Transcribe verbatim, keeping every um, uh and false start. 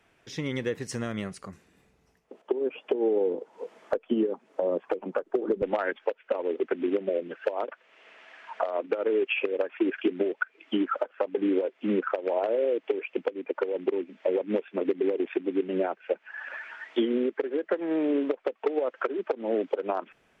Решение недоофіційного Мінську. То, що такі, скажімо так, погляди мають підстави, це безумовний факт. До речі, російський бок їх особливо і не ховає. То, що політика в відносинах до Білорусі буде мінятися. І при цьому достатково відкрито, ну, принаймні,